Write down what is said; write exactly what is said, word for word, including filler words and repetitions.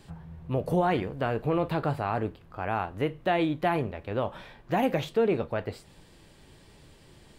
もう怖いよ。だからこの高さあるから絶対痛いんだけど、誰か一人がこうやって